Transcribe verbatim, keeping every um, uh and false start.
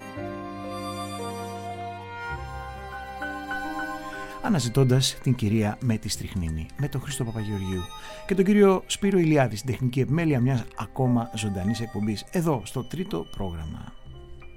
Αναζητώντας την κυρία Μέτη Στριχνίνη με τον Χρήστο Παπαγεωργίου και τον κύριο Σπύρο Ηλιάδη στην τεχνική επιμέλεια μιας ακόμα ζωντανής εκπομπής εδώ στο τρίτο πρόγραμμα.